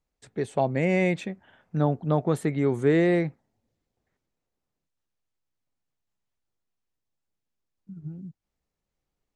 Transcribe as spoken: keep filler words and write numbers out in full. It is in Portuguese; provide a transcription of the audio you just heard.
pessoalmente, não, não conseguiu ver. Uhum.